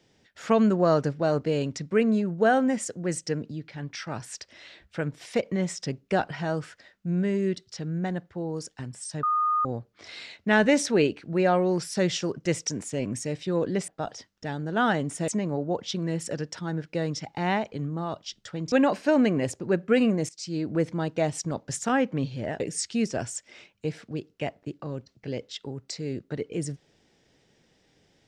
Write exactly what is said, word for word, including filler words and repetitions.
from the world of well-being to bring you wellness wisdom you can trust, from fitness to gut health, mood to menopause, and so more. Now, this week, we are all social distancing. So if you're listening but down the line, so listening or watching this at a time of going to air in March twentieth, we're not filming this, but we're bringing this to you with my guest not beside me here. Excuse us if we get the odd glitch or two, but it is